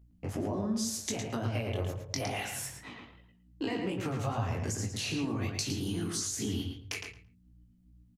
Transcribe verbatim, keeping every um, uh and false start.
if one step ahead of death, let me provide the security you seek.